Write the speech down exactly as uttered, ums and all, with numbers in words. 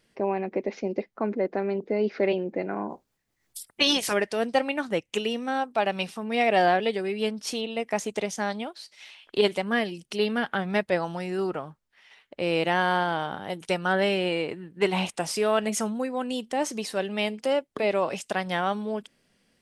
que bueno, que te sientes completamente diferente, ¿no? Sí, sobre todo en términos de clima, para mí fue muy agradable. Yo viví en Chile casi tres años y el tema del clima a mí me pegó muy duro. Era el tema de, de las estaciones, son muy bonitas visualmente, pero extrañaba mucho